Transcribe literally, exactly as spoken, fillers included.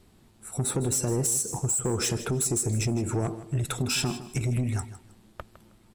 François de Sales reçoit au château ses amis genevois, les Tronchin et les Lullin.